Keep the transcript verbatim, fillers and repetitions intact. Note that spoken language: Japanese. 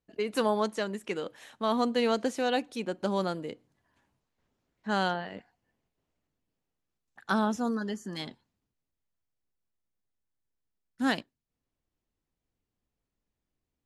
っていつも思っちゃうんですけど、まあ本当に私はラッキーだった方なんで。はい。ああ、そんなですね。はい。